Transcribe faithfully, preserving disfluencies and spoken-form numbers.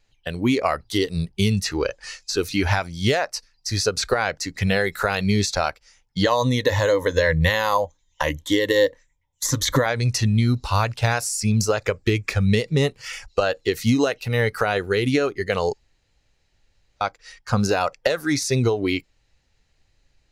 and we are getting into it. So if you have yet to subscribe to Canary Cry News Talk, y'all need to head over there now. I get it. Subscribing to new podcasts seems like a big commitment, but if you like Canary Cry Radio, you're going to talk comes out every single week.